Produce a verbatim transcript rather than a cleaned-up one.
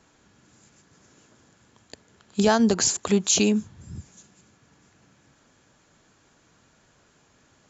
яндекс включи